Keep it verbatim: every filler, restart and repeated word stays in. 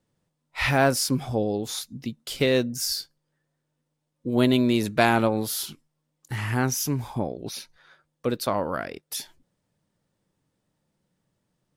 has some holes. The kids winning these battles has some holes, but it's all right.